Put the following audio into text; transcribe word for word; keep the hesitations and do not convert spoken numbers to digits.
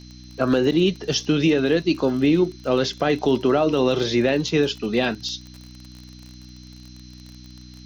A Madrid estudia Dret i conviu a l'Espai Cultural de la Residència d'Estudiants.